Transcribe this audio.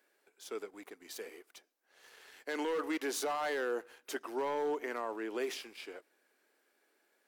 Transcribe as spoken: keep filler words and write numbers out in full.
so that we can be saved. And Lord, we desire to grow in our relationship